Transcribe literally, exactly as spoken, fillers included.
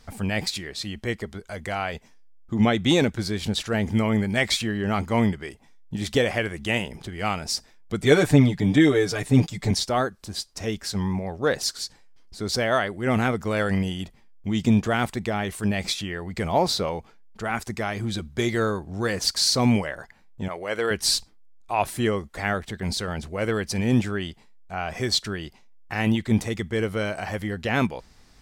for next year. So you pick a, a guy who might be in a position of strength knowing that next year you're not going to be. You just get ahead of the game, to be honest. But the other thing you can do is I think you can start to take some more risks. So say, all right, we don't have a glaring need. We can draft a guy for next year. We can also draft a guy who's a bigger risk somewhere. You know, whether it's off-field character concerns, whether it's an injury uh, history, and you can take a bit of a, a heavier gamble.